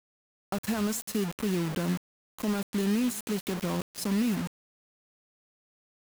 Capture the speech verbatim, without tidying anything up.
att hennes tid på jorden kommer att bli minst lika bra som min.